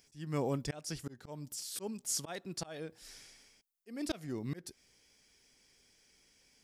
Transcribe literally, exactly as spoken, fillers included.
Liebe und herzlich willkommen zum zweiten Teil im Interview mit